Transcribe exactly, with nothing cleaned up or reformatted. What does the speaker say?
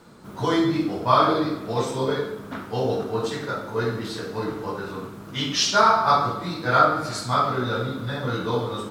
koji bi obavili poslove ovog odsjeka koji bi se ovim potezom. I šta ako ti radnici smatraju da nemaju dovoljno